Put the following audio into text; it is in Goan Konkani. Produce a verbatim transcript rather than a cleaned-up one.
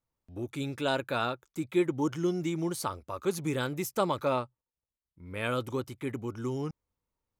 बूकिंग क्लार्काक तिकेट बदलून दी म्हूण सांगपाकच भिरांत दिसता म्हाका. मेळत गो तिकेट बदलून?